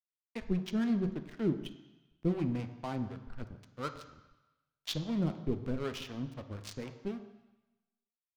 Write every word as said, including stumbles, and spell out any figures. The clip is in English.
If we journey with the troops, though we may find their presence irksome, shall we not feel better assurance of our safety?